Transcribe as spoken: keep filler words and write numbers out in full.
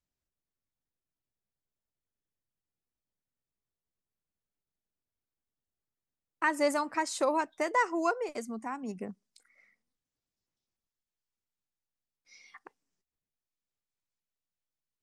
Às vezes é um cachorro até da rua mesmo, tá, amiga?